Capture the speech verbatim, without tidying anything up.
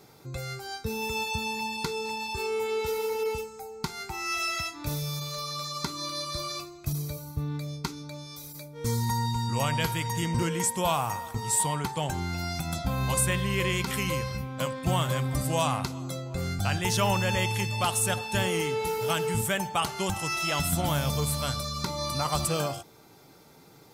Loin des victimes de l'histoire, ils sont le temps. On sait lire et écrire, un point, un pouvoir. La légende, elle est écrite par certains et rendue vaine par d'autres qui en font un refrain. Narrateur.